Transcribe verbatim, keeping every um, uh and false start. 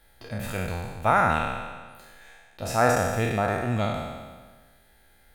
Entfremdung wahrnehmen. Das heißt, dann fehlt mal der Umgang